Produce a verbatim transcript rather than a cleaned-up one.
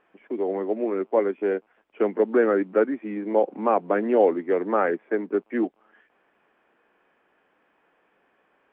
vissuto come comune nel quale c'è, c'è un problema di bradisismo, ma Bagnoli, che ormai è sempre più